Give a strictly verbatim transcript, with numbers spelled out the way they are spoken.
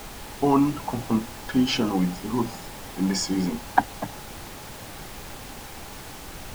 own confrontation with Ruth in this season.